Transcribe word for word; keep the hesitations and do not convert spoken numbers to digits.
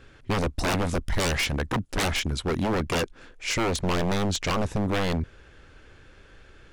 You're the plague of the parish, and a good thrashing is what you will get, sure as my name's Jonathan Green."